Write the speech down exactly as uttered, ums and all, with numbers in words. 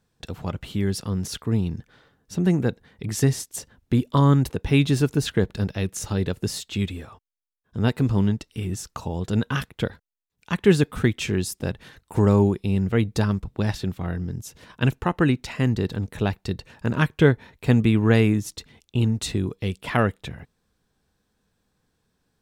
of what appears on screen, something that exists beyond the pages of the script and outside of the studio. And that component is called an actor. Actors are creatures that grow in very damp, wet environments, and if properly tended and collected, an actor can be raised into a character.